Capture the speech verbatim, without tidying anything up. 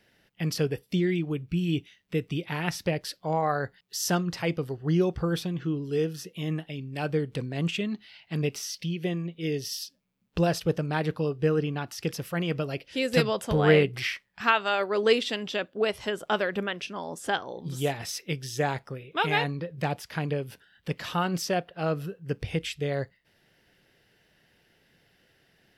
And so the theory would be that the aspects are some type of real person who lives in another dimension, and that Steven is blessed with a magical ability, not schizophrenia, but like he's able to bridge. Like have a relationship with his other dimensional selves. Yes, exactly. Okay. And that's kind of the concept of the pitch there.